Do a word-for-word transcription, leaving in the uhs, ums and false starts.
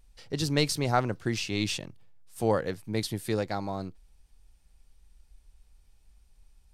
It just makes me have an appreciation for it. It makes me feel like I'm on